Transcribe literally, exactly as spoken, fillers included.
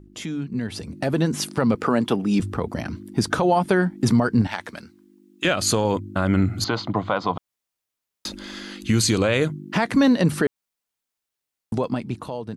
to Nursing, Evidence from a Parental Leave Program. His co-author is Martin Hackman. Yeah, so I'm an assistant professor of U C L A. Hackman and Fritz what might be called an